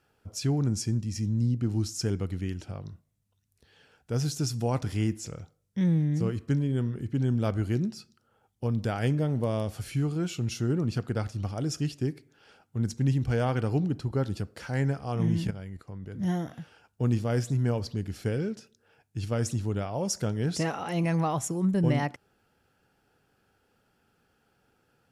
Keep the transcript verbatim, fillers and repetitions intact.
Optionen sind, die sie nie bewusst selber gewählt haben. Das ist das Wort Rätsel. Mhm. So, ich bin in einem, ich bin in einem Labyrinth und der Eingang war verführerisch und schön und ich habe gedacht, ich mache alles richtig. Und jetzt bin ich ein paar Jahre da rumgetuckert und ich habe keine Ahnung, mhm. wie ich hier reingekommen bin. Ja. Und ich weiß nicht mehr, ob es mir gefällt. Ich weiß nicht, wo der Ausgang ist. Der Eingang war auch so unbemerkt. Und